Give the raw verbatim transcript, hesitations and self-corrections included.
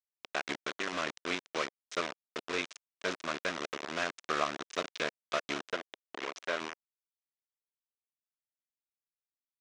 that you could hear my sweet voice, so please send my general answer on the subject, but you sent me with them.